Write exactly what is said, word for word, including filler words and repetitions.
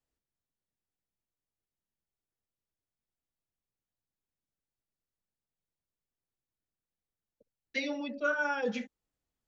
Tenho muita